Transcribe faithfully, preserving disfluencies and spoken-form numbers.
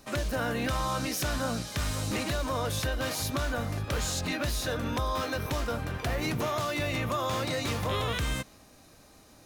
به دریا میزنم میگم عاشقش منم کاشکی بشه مال خودم ای وای ای وای ای وای